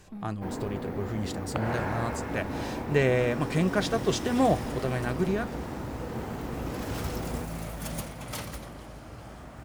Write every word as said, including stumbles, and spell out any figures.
あのストリートでこういう風にして遊んだよなっつって、で、まあ、喧嘩したとしてもお互い殴り合って